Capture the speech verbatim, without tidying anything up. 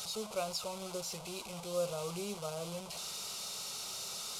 also transformed the city into a rowdy, violent